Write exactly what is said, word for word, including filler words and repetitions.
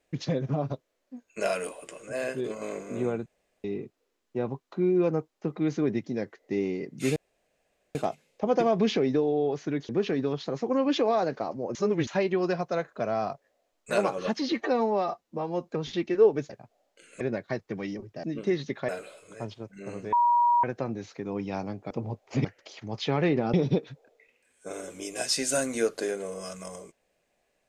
みたいな、なるほどね。で言わうん。れて、いや、僕は納得すごいできなくて、で、なんか、たまたま部署移動する気、部署移動したら、そこの部署は、なんかもう、その部署裁量で働くから、なんかまあ、なるほど。はちじかんは守ってほしいけど、別に、やれない帰ってもいいよ、みたいな。定時で帰るなるほどね。感じだったので、言われたんですけど、いや、なんかと思って、気持ち悪いな。うん、みなし残業というのは、あの、